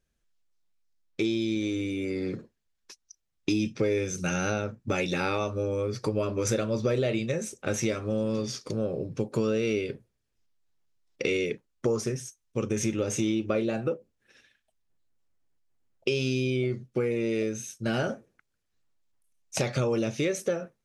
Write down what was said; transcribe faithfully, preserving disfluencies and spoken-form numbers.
Y, y pues nada, bailábamos, como ambos éramos bailarines, hacíamos como un poco de eh, poses, por decirlo así, bailando. Y pues nada, se acabó la fiesta.